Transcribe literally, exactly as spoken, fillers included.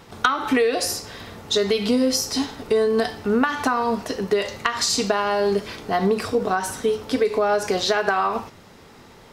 En plus, je déguste une matante de Archibald, la microbrasserie québécoise que j'adore.